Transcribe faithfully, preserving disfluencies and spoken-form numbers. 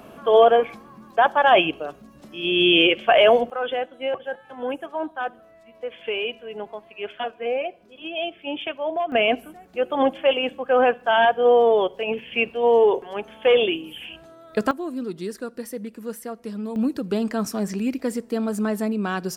Toras da Paraíba. E é um projeto que eu já tinha muita vontade de ter feito e não conseguia fazer. E, enfim, chegou o momento. E eu estou muito feliz porque o resultado tem sido muito feliz. Eu estava ouvindo o disco e eu percebi que você alternou muito bem canções líricas e temas mais animados.